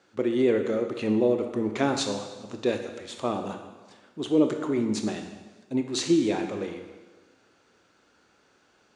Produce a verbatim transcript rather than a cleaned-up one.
but a year ago became Lord of Broome Castle at the death of his father, was one of the Queen's men, and it was he, I believe,